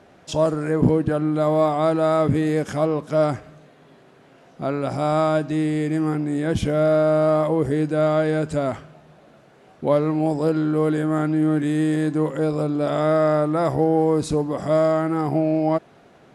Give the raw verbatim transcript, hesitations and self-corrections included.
صرفه جل وعلا في خلقه الهادي لمن يشاء هدايته والمضل لمن يريد إضلاله سبحانه